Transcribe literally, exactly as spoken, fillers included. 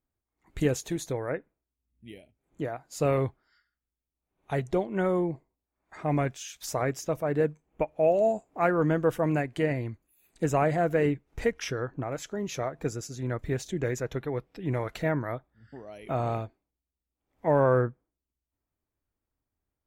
P S two still, right? Yeah. Yeah, so I don't know how much side stuff I did, but all I remember from that game is I have a picture, not a screenshot, because this is, you know, P S two days. I took it with, you know, a camera. Right. Uh, or